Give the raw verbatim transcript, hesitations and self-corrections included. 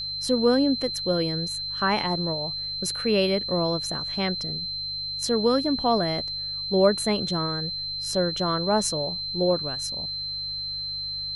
Sir William Fitzwilliams, High Admiral, was created Earl of Southampton. Sir William Paulet, Lord Saint John, Sir John Russell, Lord Russell.